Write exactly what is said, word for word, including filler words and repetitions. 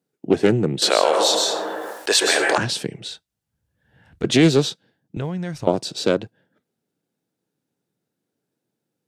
within themselves, "This man blasphemes." But Jesus, knowing their thoughts, said,